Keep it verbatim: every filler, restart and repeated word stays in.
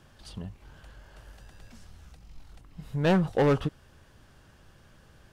ვთნენ. მე ყოველთვის